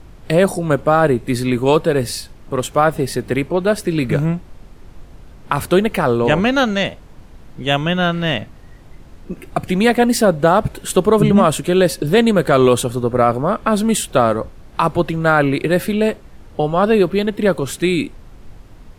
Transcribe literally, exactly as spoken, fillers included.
έχουμε πάρει τις λιγότερες προσπάθειες σε τρίποντα στη Λίγκα. Mm-hmm. Αυτό είναι καλό. Για μένα ναι. Για μένα ναι. Απ' τη μία κάνεις adapt στο πρόβλημά mm-hmm. σου και λες δεν είμαι καλός σε αυτό το πράγμα, ας μη σουτάρω. Από την άλλη, ρε φίλε, ομάδα η οποία είναι τριακοστή